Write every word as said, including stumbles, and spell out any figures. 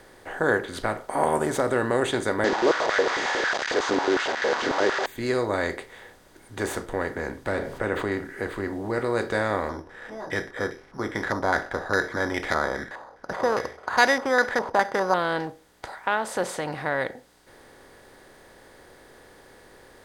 hurt. It's about all these other emotions that might look like disillusion, that you might feel like disappointment. But but if we if we whittle it down, it, it we can come back to hurt many times. So how does your perspective on processing hurt